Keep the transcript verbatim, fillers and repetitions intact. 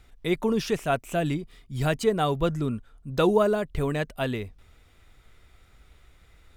एकोणीसशे सात साली ह्याचे नाव बदलून दौआला ठेवण्यात आले.